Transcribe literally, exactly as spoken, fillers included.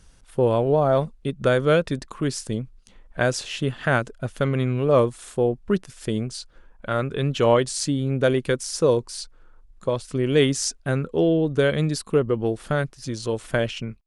For a while, it diverted Christie, as she had a feminine love for pretty things, and enjoyed seeing delicate silks, costly lace, and all their indescribable fantasies of fashion.